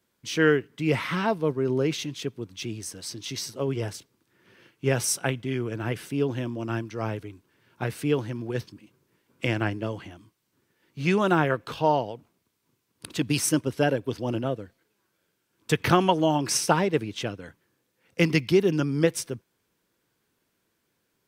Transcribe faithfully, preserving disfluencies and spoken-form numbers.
Sure, do you have a relationship with Jesus? And she says, oh, yes. Yes, I do. And I feel him when I'm driving. I feel him with me. And I know him. You and I are called to be sympathetic with one another, to come alongside of each other, and to get in the midst of